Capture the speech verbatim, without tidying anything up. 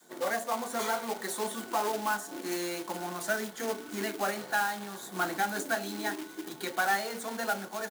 Ahora vamos a hablar lo que son sus palomas, que como nos ha dicho, tiene cuarenta años manejando esta línea y que para él son de las mejores